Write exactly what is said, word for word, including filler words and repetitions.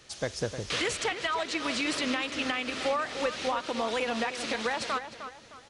Specific. This technology was used in nineteen ninety-four with guacamole at a Mexican restaurant.